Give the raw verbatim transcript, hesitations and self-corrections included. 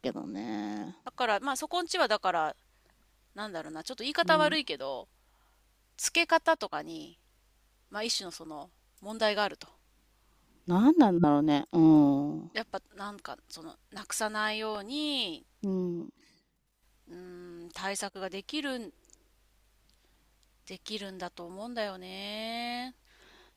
けどね。だから、まあそこんちはだから、なんだろうな、ちょっと言い方悪うん。いけど、付け方とかに、まあ一種のその問題があると。なんなんだろうね。うん。やっぱなんか、その、なくさないように、うん。うーん、対策ができるん、できるんだと思うんだよね。